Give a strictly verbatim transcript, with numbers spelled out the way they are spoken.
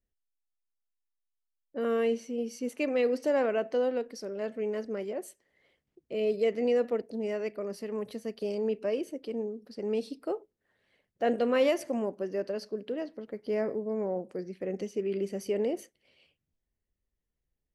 Ay, sí, sí, es que me gusta, la verdad, todo lo que son las ruinas mayas. Eh, ya he tenido oportunidad de conocer muchas aquí en mi país, aquí en, pues, en México, tanto mayas como, pues, de otras culturas, porque aquí ha hubo, pues, diferentes civilizaciones.